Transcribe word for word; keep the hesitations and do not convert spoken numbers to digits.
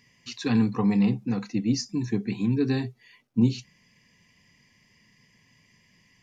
zu einem prominenten Aktivisten für Behinderte, nicht